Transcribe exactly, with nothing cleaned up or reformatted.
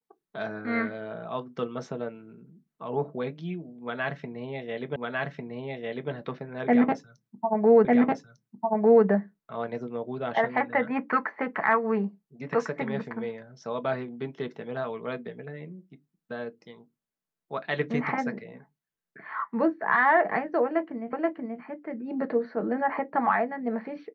إمم. آآ أفضل مثلًا أروح وآجي وأنا عارف إن هي غالبًا وأنا عارف إن هي غالبًا هتوافق إن أنا أرجع اللي هي مثلًا، موجودة، أرجع مثلًا. موجودة. آه، إن هي تبقى موجودة عشان الحتّة دي toxic أوي، دي toxic toxic مِيّة في بط المِيّة سواء بقى هي البنت اللي بتعملها أو الولد بيعملها يعني دي ده يعني و ألِف ب الحد تكسكة يعني. بُص ع عايزة أقول لك إن أقول لك إن الحتّة دي بتوصل لنا لحتّة معيّنة إن ما فيش